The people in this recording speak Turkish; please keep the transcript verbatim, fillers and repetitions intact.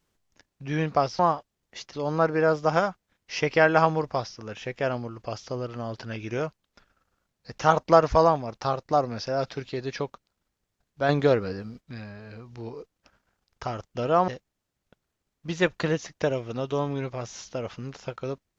Düğün pasta işte onlar biraz daha şekerli hamur pastaları. Şeker hamurlu pastaların altına giriyor. E, tartlar falan var. Tartlar mesela Türkiye'de çok ben görmedim e, bu tartları ama biz hep klasik tarafında, doğum günü pastası tarafında takılıp